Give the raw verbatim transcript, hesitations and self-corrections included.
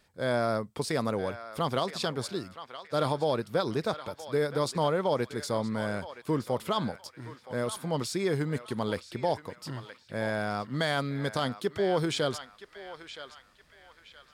eh, på senare år. Framförallt i Champions League. Där det har varit väldigt öppet. Det, det har snarare varit liksom, eh, full fart framåt. Eh, och så får man väl se hur mycket man läcker bakåt. Eh, men med tanke på hur Chelsea...